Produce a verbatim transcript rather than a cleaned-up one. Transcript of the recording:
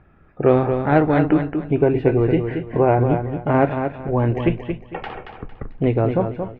Raw are one two निकालिसकेपछि अब हामी are one three निकाल्छौं।